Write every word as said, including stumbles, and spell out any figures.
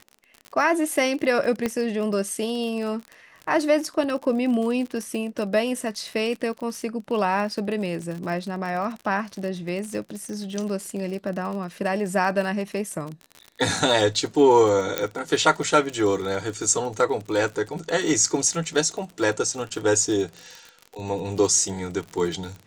Quase sempre eu, eu preciso de um docinho. Às vezes, quando eu comi muito, assim, tô bem insatisfeita, eu consigo pular a sobremesa. Mas na maior parte das vezes eu preciso de um docinho ali para dar uma finalizada na refeição. É tipo, é pra fechar com chave de ouro, né? A refeição não tá completa. É como- é isso, como se não tivesse completa se não tivesse uma- um docinho depois, né?